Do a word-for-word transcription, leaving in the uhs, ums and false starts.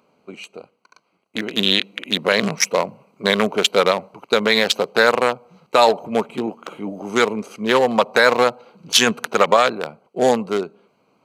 Lista. E, e, e bem não estão, nem nunca estarão, porque também esta terra, tal como aquilo que o Governo definiu, é uma terra de gente que trabalha, onde